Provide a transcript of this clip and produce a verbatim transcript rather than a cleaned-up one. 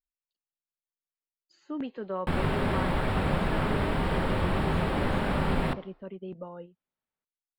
Subito dopo, gli umani attraversarono il fiume e si diressero nei territori dei Boi.